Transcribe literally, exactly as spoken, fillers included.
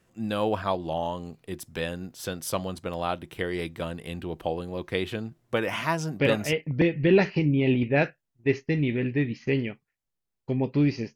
know how long it's been since someone's been allowed to carry a gun into a polling location, but it hasn't Pero been. eh, ve, ve la genialidad de este nivel de diseño. Como tú dices,